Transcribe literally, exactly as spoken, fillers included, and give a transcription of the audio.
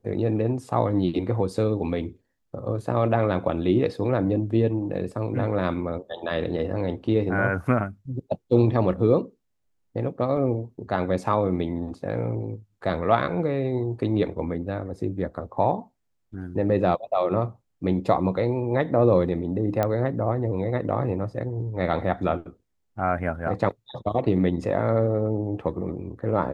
tự nhiên đến sau là nhìn cái hồ sơ của mình, ờ, sao đang làm quản lý lại xuống làm nhân viên, để xong đang làm ờ, ngành này lại nhảy sang ngành kia, thì nó À, đúng rồi. tập trung theo một hướng. Thế lúc đó càng về sau thì mình sẽ càng loãng cái kinh nghiệm của mình ra và xin việc càng khó. Ừ. Nên bây giờ bắt đầu nó mình chọn một cái ngách đó rồi thì mình đi theo cái ngách đó, nhưng cái ngách đó thì nó sẽ ngày càng hẹp dần. À, hiểu hiểu. Cái trong đó thì mình sẽ thuộc cái loại